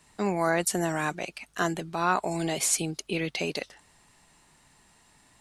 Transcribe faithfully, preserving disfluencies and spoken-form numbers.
words in Arabic, and the bar owner seemed irritated.